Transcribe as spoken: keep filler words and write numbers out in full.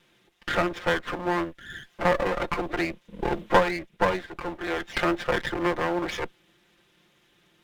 transferred from one, or, or a company buy, buys the company, or it's transferred to another ownership.